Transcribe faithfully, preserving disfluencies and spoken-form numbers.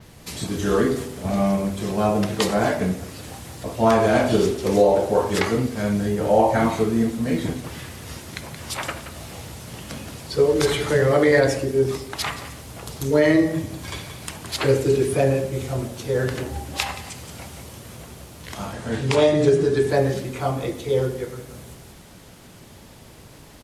to the jury um, to allow them to go back and apply that to the law the court gives them and the all counts of the information. So, Mister Klinger, let me ask you this. When does the defendant become a caregiver? Uh, when does the defendant become a caregiver?